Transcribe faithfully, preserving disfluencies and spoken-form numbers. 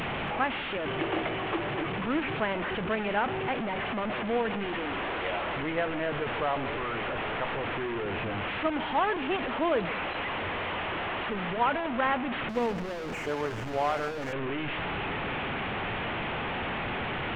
Question. Bruce plans to bring it up at next month's board meeting. We haven't had this problem for a couple of three years, yeah. From hard-hit hoods to water-ravaged roadways. There was water in at least